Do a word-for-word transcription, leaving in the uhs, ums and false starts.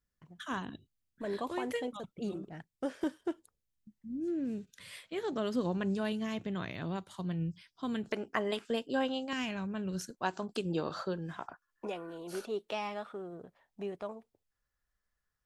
ค่ะมันก็ค่อนข้างอุ้ยแต่เราจะอิ่มนะ อืมนี่ส่วนตัวรู้สึกว่ามันย่อยง่ายไปหน่อยแล้วว่าพอมันพอมันเป็นอันเล็กๆย่อยง่ายๆแล้วมันรู้สึกว่าต้องกินเยอะขึ้นค่ะอย่างนี้วิธีแก้ก็คือบิวต้อง